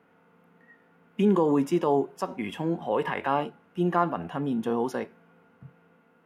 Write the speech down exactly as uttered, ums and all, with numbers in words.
邊個會知道鰂魚涌海堤街邊間雲吞麵最好食